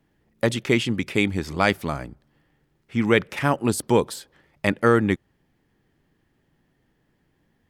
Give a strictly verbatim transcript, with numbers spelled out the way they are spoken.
Education became his lifeline. He read countless books and earned